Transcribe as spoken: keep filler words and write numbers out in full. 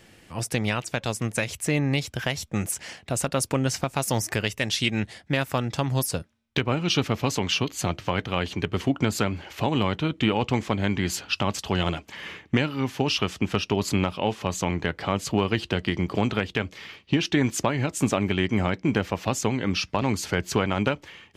Aus dem Jahr zweitausendsechzehn nicht rechtens. Das hat das Bundesverfassungsgericht entschieden. Mehr von Tom Husse. Der bayerische Verfassungsschutz hat weitreichende Befugnisse. V-Leute, die Ortung von Handys, Staatstrojaner. Mehrere Vorschriften verstoßen nach Auffassung der Karlsruher Richter gegen Grundrechte. Hier stehen zwei Herzensangelegenheiten der Verfassung im Spannungsfeld zueinander.